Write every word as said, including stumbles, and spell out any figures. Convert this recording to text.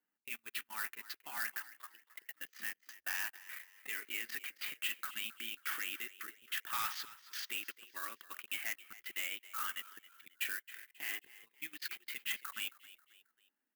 in which markets are complete in the sense that there is a contingent claim being traded for each possible state of the world looking ahead from today on into the future, and we'll use contingent claim